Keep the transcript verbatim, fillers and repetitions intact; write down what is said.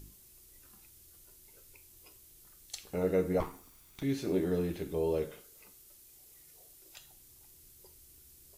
And I gotta be up decently early to go like